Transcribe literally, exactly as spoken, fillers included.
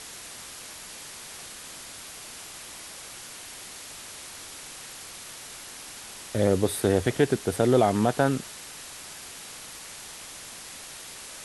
آه، بص، هي فكرة التسلل عامة.